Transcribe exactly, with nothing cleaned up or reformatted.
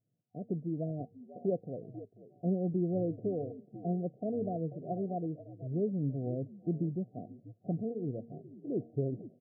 I could do that quickly, and it would be really cool. And what's funny about it is that everybody's vision board would be different, completely different. It makes sense.